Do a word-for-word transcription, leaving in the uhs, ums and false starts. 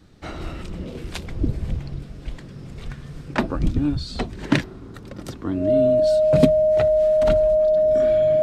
Let's bring this. Let's bring these.